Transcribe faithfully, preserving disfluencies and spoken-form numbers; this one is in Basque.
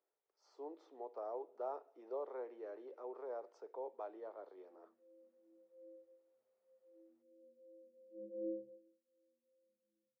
Zuntz mota hau da idorreriari aurre hartzeko baliagarriena.